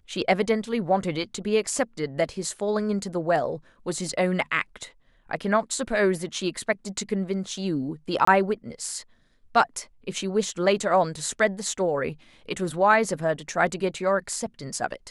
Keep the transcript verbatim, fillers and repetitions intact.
She evidently wanted it to be accepted that his falling into the well was his own act. I cannot suppose that she expected to convince you, the eyewitness. But if she wished later on to spread the story, it was wise of her to try to get your acceptance of it.